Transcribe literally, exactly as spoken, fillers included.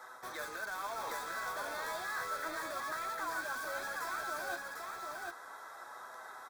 Dừng nữa đâu. Dừng nữa đâu. Anh lên được má, anh lên được rồi.